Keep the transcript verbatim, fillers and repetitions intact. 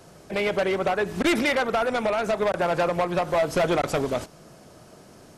नहीं है, पहले ये बता दें ब्रीफली, अगर बता दें। मैं मौलाना साहब के पास जाना चाहता हूँ, मौलवी साहब सिराजुल हक साहब के पास।